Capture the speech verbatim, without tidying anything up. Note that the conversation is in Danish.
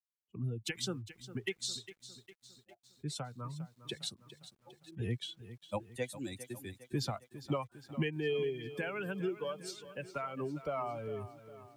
som hedder Jackson, Jackson med X. Det er sejt navn. Jackson, Jackson med X. Jo, Jackson med X, det er fedt. Det er sejt. Nå, men øh, Darren, han ved godt, at der er nogen, der, øh,